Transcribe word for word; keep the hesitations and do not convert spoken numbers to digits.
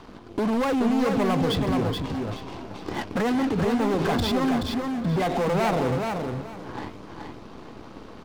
Uruguay unido por la positiva. Realmente tenemos ocasión de acordar